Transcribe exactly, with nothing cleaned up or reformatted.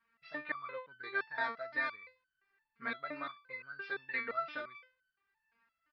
સંખ્યામાં લોકો ભેગા થયા હતા જ્યારે મેલબર્નમાં ઇન્વેન્શન ડે ડોન સમિટ